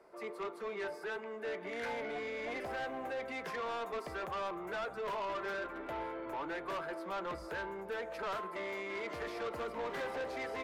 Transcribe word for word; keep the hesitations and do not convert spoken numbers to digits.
تی تو توی زندگی می زندگی جا واسه هم نداره، با نگاهت منو زنده کردی که شد از معجزه چیزی